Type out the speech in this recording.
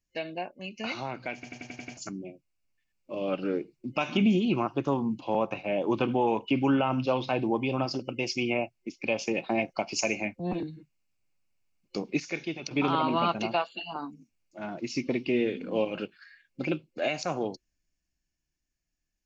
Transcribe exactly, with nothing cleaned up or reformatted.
गंगा वही तो है। हाँ काशी में। और बाकी भी वहां पे तो बहुत है उधर, वो किबुल लामजाओ शायद वो भी अरुणाचल प्रदेश में ही है, इस तरह से हैं काफी सारे हैं। हम्म। तो इस करके तो तभी तो मेरा हाँ मन वहाँ करता पे ना, काफी, हाँ। अ, इसी करके। और मतलब ऐसा हो